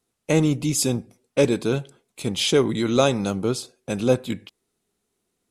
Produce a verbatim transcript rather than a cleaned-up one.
Any decent editor can show you line numbers and let you